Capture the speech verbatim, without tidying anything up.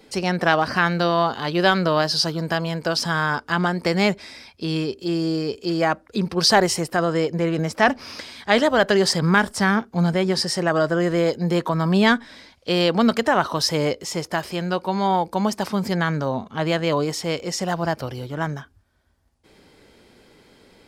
Siguen trabajando, ayudando a esos ayuntamientos a, a mantener y, y, y a impulsar ese estado de, de bienestar. Hay laboratorios en marcha, uno de ellos es el Laboratorio de, de Economía. Eh, bueno, ¿qué trabajo se, se está haciendo? ¿Cómo, cómo está funcionando a día de hoy ese, ese laboratorio, Yolanda?